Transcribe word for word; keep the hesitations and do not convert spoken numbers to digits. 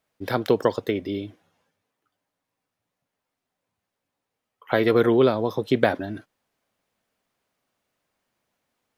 ทำตัวปกติดี ใครจะไปรู้ล่ะว่าเขาคิดแบบนั้นน่ะ